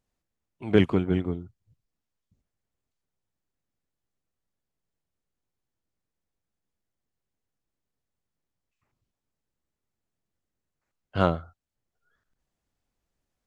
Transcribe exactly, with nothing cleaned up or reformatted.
बिल्कुल बिल्कुल। हाँ